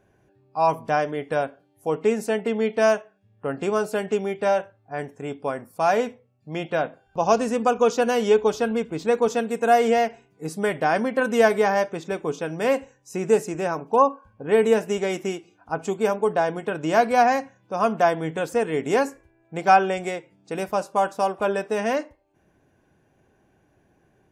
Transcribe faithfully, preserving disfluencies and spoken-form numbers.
of diameter fourteen centimeter, twenty-one centimeter and three point five metre. बहुत ही simple question है, ये question भी पिछले क्वेश्चन की तरह ही है। इसमें डायमीटर दिया गया है, पिछले क्वेश्चन में सीधे सीधे हमको रेडियस दी गई थी। अब चूंकि हमको डायमीटर दिया गया है तो हम डायमीटर से रेडियस निकाल लेंगे। चलिए फर्स्ट पार्ट सॉल्व कर लेते हैं।